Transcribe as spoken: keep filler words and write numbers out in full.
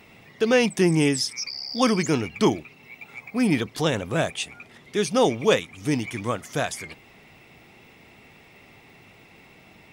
The main thing is, what are we gonna do? We need a plan of action. There's no way Vinny can run faster than